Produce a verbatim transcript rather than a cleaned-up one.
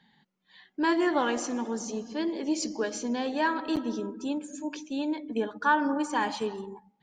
Ma d iḍrisen ɣezzifen, d iseggasen aya ideg n tin tfuktin, di lqern wis ɛecrin.